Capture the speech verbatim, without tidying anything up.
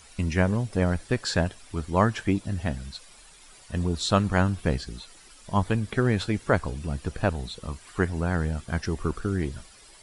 In general, they are thick-set, with large feet and hands, and with sun-browned faces, often curiously freckled like the petals of Fritillaria atropurpurea.